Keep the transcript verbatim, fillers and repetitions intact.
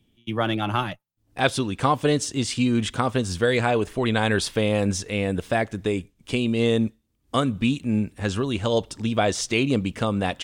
running on high. Absolutely. Confidence is huge. Confidence is very high with 49ers fans, and the fact that they came in unbeaten has really helped Levi's Stadium become that